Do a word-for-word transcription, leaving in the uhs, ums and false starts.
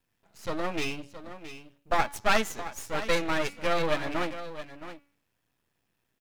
Salome bought spices that they might go and anoint